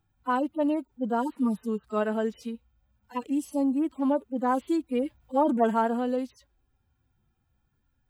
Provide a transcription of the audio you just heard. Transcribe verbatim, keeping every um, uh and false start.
आई कने उदास महसूस कर रहल छी आ ई संगीत हमर उदासी के और बढ़ा रहल अछि।